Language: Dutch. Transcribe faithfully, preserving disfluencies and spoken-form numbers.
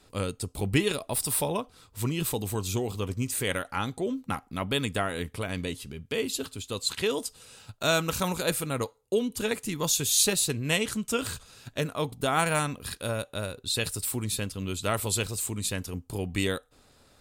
uh, te proberen af te vallen. Of in ieder geval ervoor te zorgen dat ik niet verder aankom. Nou, nou ben ik daar een klein beetje mee bezig. Dus dat scheelt. Um, dan gaan we nog even naar de omtrek. Die was dus zesennegentig. En ook daaraan uh, uh, zegt het voedingscentrum dus. Daarvan zegt het voedingscentrum probeer